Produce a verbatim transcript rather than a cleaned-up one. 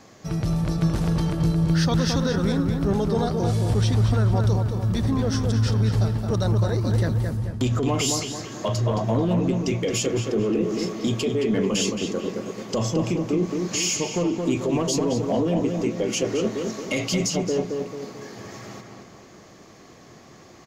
সদস্যদের ঋণ, প্রণোদনা ও প্রশিক্ষণের মতো বিভিন্ন সুযোগ সুবিধা প্রদান করে ইক্যাব। ই কমার্স অথবা অনলাইন ভিত্তিক ব্যবসা করতে হলে ইক্যাবের মেম্বারশিপ নিতে হবে। তখন কিন্তু সকল ই কমার্স এবং অনলাইন ভিত্তিক ব্যবসাকে একই ছাদের